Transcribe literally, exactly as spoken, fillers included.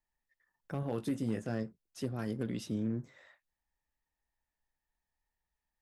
刚好我最近也在计划一个旅行。